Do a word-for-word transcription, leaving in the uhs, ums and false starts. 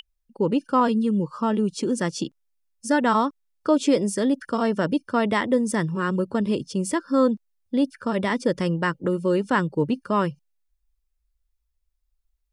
của Bitcoin như một kho lưu trữ giá trị. Do đó, câu chuyện giữa Litecoin và Bitcoin đã đơn giản hóa mối quan hệ, chính xác hơn, Litecoin đã trở thành bạc đối với vàng của Bitcoin.